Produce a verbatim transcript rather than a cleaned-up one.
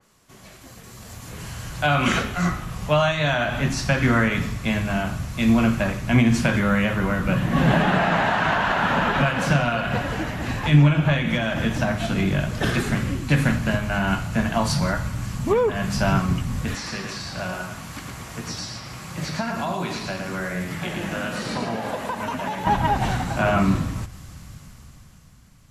Um, well, I, uh, it's February in, uh, in Winnipeg. I mean, it's February everywhere, but, but, uh, in Winnipeg, uh, it's actually, uh, different, different than, uh, than elsewhere. Woo! And, um, it's, it's, uh, it's, it's kind of always February in the soul of Winnipeg. Um,